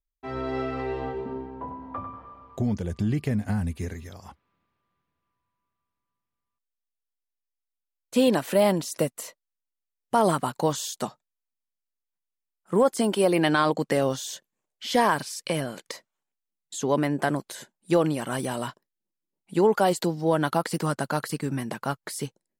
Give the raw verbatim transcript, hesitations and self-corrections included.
Kuuntelet Liken äänikirjaa. Tina Fränstedt, Palava kosto. Ruotsinkielinen alkuteos Skärseld. Suomentanut Jonja Rajala. Julkaistu vuonna kaksituhattakaksikymmentäkaksi.